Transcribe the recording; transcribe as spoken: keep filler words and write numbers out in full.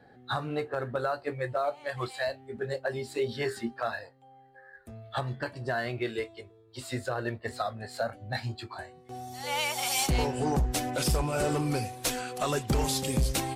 हमने करबला के मैदान में हुसैन इब्ने अली से ये सीखा है, हम कट जाएंगे लेकिन किसी जालिम के सामने सर नहीं झुकाएंगे।